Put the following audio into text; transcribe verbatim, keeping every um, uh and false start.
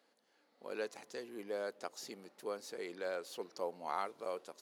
ولا تحتاج إلى تقسيم التوانسة إلى سلطة ومعارضة